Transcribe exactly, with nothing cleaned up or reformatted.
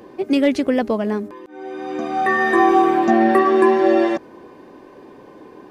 நிகழ்ச்சிக்குள்ள போகலாம்.